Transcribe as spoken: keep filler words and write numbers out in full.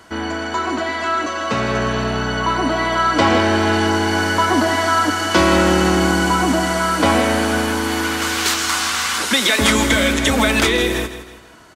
Me and you, girl, you and me.